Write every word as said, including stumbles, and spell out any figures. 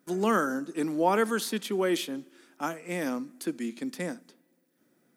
learned in whatever situation I am to be content.